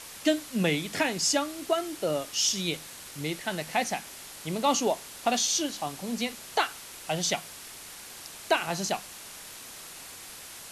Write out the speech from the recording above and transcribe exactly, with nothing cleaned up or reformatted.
跟煤炭相关的事业，煤炭的开采，你们告诉我它的市场空间大还是小？大还是小？